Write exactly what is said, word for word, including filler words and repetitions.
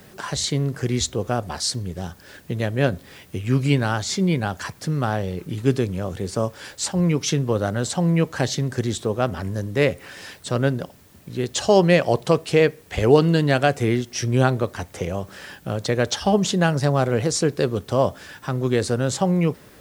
하신 그리스도가 맞습니다. 왜냐하면 육이나 신이나 같은 말이거든요. 그래서 성육신보다는 성육하신 그리스도가 맞는데 저는 이제 처음에 어떻게 배웠느냐가 되게 중요한 것 같아요. 어, 제가 처음 신앙생활을 했을 때부터 한국에서는 성육